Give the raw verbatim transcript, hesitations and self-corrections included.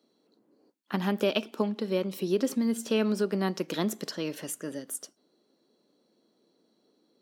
Anhand der Eckpunkte werden für jedes Ministerium sogenannte Grenzbeträge festgesetzt.